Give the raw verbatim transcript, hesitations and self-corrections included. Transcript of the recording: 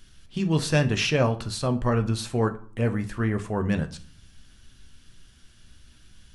He will send a shell to some part of this fort every three or four minutes.